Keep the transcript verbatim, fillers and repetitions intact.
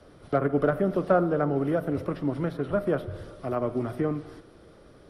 La recuperación total de la movilidad en los próximos meses, gracias a la vacunación